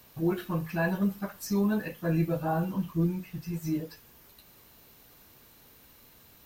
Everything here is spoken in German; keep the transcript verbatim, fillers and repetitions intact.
wiederholt von kleineren Fraktionen, etwa Liberalen und Grünen, kritisiert.